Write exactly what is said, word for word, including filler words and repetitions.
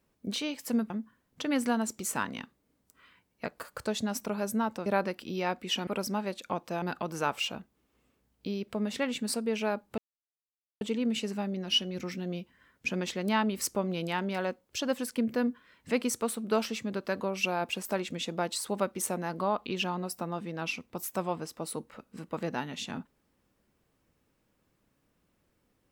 Dzisiaj chcemy powiedzieć, czym jest dla nas pisanie. Jak ktoś nas trochę zna, to Radek i ja piszemy porozmawiać o tym od zawsze. I pomyśleliśmy sobie, że podzielimy się z wami naszymi różnymi przemyśleniami, wspomnieniami, ale przede wszystkim tym, w jaki sposób doszliśmy do tego, że przestaliśmy się bać słowa pisanego i że ono stanowi nasz podstawowy sposób wypowiadania się.